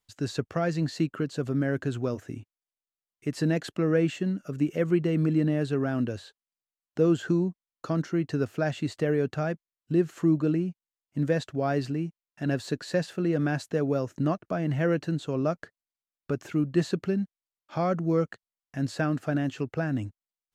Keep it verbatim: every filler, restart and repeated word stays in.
The Surprising Secrets of America's Wealthy. It's an exploration of the everyday millionaires around us, those who, contrary to the flashy stereotype, live frugally, invest wisely, and have successfully amassed their wealth not by inheritance or luck, but through discipline, hard work, and sound financial planning.